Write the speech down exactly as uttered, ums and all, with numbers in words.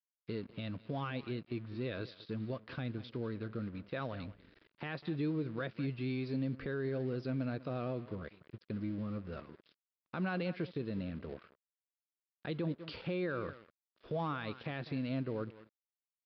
it and why it exists and what kind of story they're going to be telling has to do with refugees and imperialism, and I thought, oh, great, it's going to be one of those. I'm not interested in Andor. I don't care why Cassian Andor